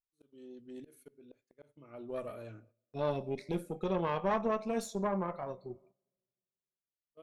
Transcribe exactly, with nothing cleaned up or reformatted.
بي- بيلف بالاحتكاك مع الورقة يعني. اه، بتلفوا كده مع بعض وهتلاقي الصباع معاك على طول.